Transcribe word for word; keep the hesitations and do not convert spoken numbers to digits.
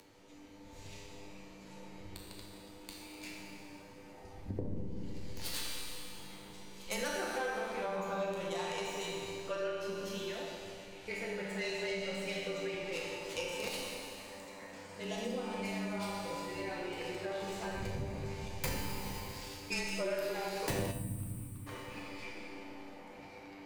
En otro carro que vamos a ver ya es el color chinchillo, que es el Mercedes-Benz doscientos veinte ese. De la misma manera vamos a proceder a el trafizante, que es color blanco.